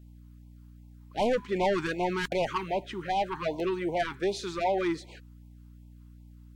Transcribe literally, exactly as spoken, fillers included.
I hope you know that no matter how much you have or how little you have, this is always